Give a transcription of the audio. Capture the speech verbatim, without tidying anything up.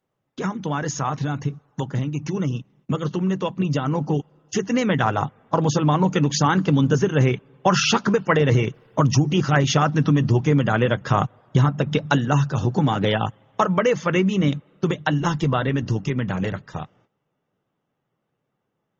क्या हम तुम्हारे साथ ना थे? वो कहेंगे क्यों नहीं, मगर तुमने तो अपनी जानों को फितने में डाला और मुसलमानों के नुकसान के मुंतजिर रहे और शक में पड़े रहे और झूठी ख्वाहिशात ने तुम्हें धोखे में डाले रखा, यहाँ तक कि अल्लाह का हुक्म आ गया और बड़े फरेबी ने तुम्हें अल्लाह के बारे में धोखे में डाले रखा।